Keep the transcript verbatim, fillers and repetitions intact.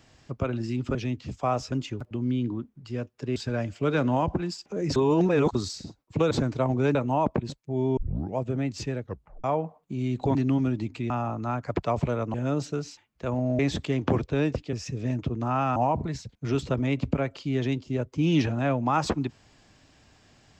a paralisia infantil fase infantil. Domingo, dia três, será em Florianópolis. Números, Florianópolis Central, Florianópolis, por obviamente ser a capital e com o número de crianças na, na capital Florianópolis. Então, penso que é importante que esse evento na Florianópolis, justamente para que a gente atinja, né, o máximo de